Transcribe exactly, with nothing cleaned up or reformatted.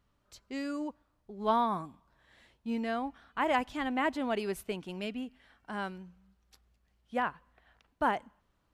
too long. You know, I, I can't imagine what he was thinking. Maybe, um, yeah. But